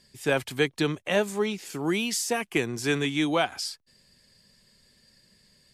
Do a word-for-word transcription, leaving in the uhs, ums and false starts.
theft victim every three seconds in the U S